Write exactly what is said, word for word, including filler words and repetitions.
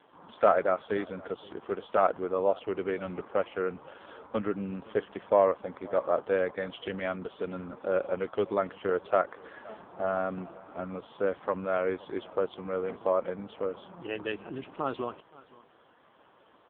started our season, because if we'd have started with a loss, we'd have been under pressure. And one hundred fifty-four, I think he got that day against Jimmy Anderson, and, uh, and a good Lancashire attack. Um, and let's say from there, he's, he's played some really important innings for us. Yeah, indeed. And there's players like